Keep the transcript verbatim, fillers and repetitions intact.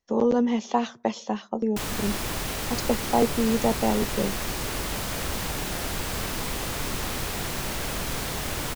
Ddwl ymhellach bellach oddi wrthym, at bethau byd a belgyg.